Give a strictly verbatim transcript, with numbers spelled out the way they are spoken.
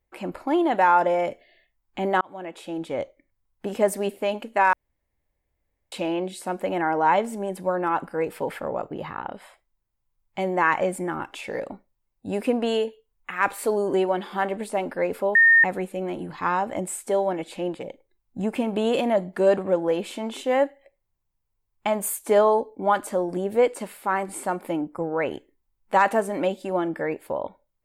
complain about it and not want to change it, because we think that change something in our lives means we're not grateful for what we have. And that is not true. You can be absolutely one hundred percent grateful for everything that you have and still want to change it. You can be in a good relationship and still want to leave it to find something great. That doesn't make you ungrateful.